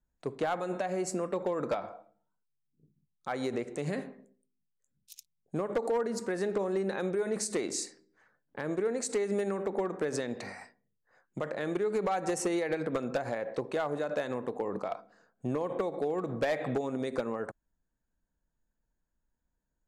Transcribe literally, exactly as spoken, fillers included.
तो क्या बनता है इस नोटोकॉर्ड का, आइए देखते हैं। Notochord is present only in embryonic stage. Embryonic stage में नोटोकॉर्ड प्रेजेंट है, बट एम्ब्रियो के बाद जैसे ही एडल्ट बनता है तो क्या हो जाता है नोटोकॉर्ड का, नोटोकॉर्ड बैकबोन में कन्वर्ट